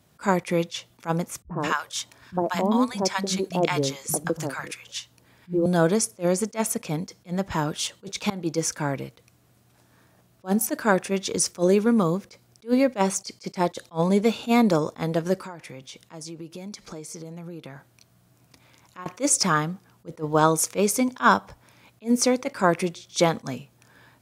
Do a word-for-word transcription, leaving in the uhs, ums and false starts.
cartridge from its pouch by only touching the edges of the cartridge. You will notice there is a desiccant in the pouch which can be discarded. Once the cartridge is fully removed, do your best to touch only the handle end of the cartridge as you begin to place it in the reader. At this time, with the wells facing up, insert the cartridge gently.